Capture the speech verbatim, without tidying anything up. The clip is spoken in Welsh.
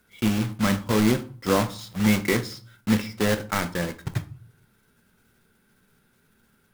Hi mae'n hwyr dros megis milltir adeg.